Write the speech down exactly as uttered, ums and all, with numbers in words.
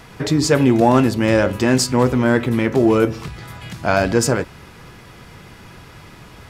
two seventy-one is made out of dense North American maple wood. Uh, it does have a